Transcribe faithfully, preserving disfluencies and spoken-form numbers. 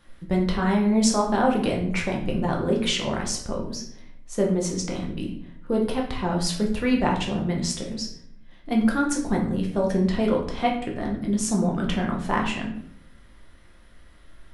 "Been tiring yourself out again, tramping that lake shore, I suppose," said Missus Danby, who had kept house for three bachelor ministers, and consequently felt entitled to hector them in a somewhat maternal fashion.